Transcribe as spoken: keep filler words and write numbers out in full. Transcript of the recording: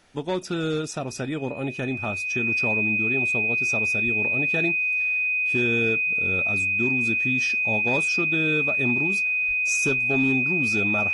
مسابقات سراسری قرآن کریم هست، چهل و چهارمین دوره مسابقات سراسری قرآن کریم که از دو روز پیش آغاز شده و امروز سومین روز مرحله